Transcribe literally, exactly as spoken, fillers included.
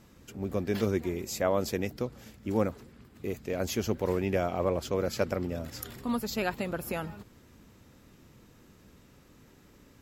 Muy contentos de que se avance en esto y bueno, este, ansioso por venir a, a ver las obras ya terminadas. ¿Cómo se llega a esta inversión?